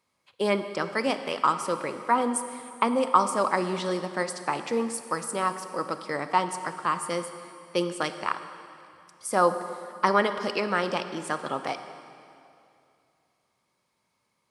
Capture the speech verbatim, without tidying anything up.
And don't forget, they also bring friends, and they also are usually the first to buy drinks or snacks or book your events or classes, things like that. So I want to put your mind at ease a little bit.